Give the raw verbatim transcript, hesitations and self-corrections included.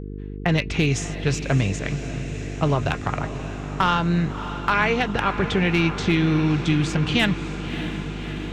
and it tastes just amazing. I love that product. Um, I had the opportunity to do some canned